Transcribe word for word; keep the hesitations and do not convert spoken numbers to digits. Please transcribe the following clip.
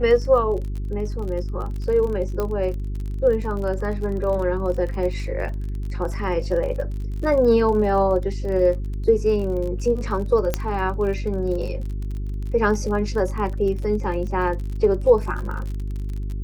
没错，没错，没错。所以我每次都会炖上个三十分钟，然后再开始炒菜之类的。那你有没有就是最近经常做的菜啊，或者是你非常喜欢吃的菜，可以分享一下这个做法吗？